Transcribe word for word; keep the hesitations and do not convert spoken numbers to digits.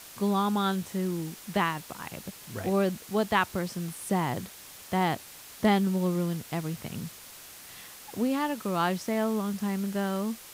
glom onto that vibe right. or what that person said that then will ruin everything. We had a garage sale a long time ago